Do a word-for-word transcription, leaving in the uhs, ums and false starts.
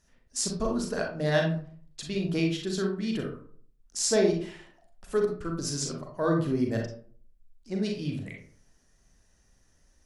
Suppose that man to be engaged as a reader, say, for the purposes of arguing it, in the evening.